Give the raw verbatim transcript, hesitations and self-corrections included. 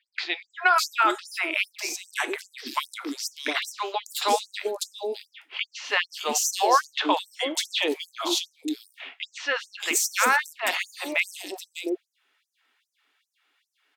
And you're not allowed to say anything negative when you speak. The Lord told you. He says, the Lord told you, which you know. It says, to the God that has made it.